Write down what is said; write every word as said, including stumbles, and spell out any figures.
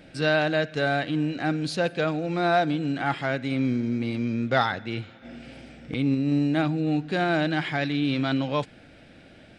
زالتا إن أمسكهما من أحد من بعده إنه كان حليما غفورا.